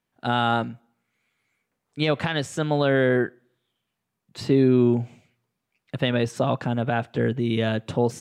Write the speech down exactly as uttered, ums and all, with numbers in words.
Um, you know, kind of similar to, if anybody saw kind of after the uh, Tulsa